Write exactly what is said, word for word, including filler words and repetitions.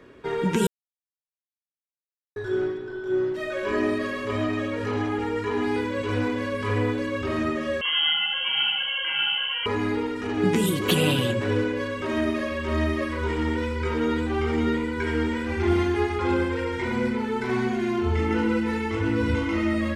B. B game.